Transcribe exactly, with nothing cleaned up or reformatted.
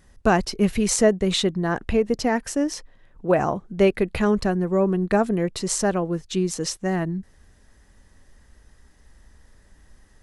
But if he said they should not pay the taxes, well, they could count on the Roman governor to settle with Jesus then.